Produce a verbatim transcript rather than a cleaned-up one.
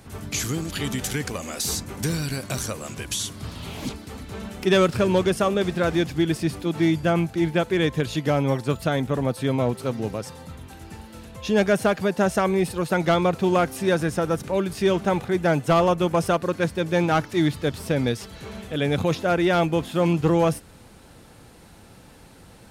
ჩვენ ვყიდით რეკლამას და არა ახალ ამბებს. კიდევ ერთხელ მოგესალმებით რადიო თბილისის სტუდიიდან პირდაპირ ეთერში განვაგრძობთ საინფორმაციო მაუწყებლობას. შინაგან საქმეთა სამინისტროსთან გამართულ აქციაზე, სადაც პოლიციელთა მხრიდან ძალადობას აპროტესტებდნენ აქტივისტებს ცემეს. ელენე ხოშტარია ამბობს, რომ დროას